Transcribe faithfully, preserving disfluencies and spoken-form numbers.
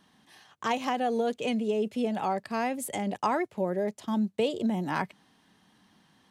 I had a look in the A P N archives, and our reporter, Tom Bateman,